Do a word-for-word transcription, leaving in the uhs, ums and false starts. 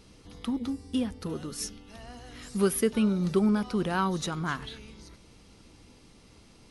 tudo e a todos. Você tem um dom natural de amar.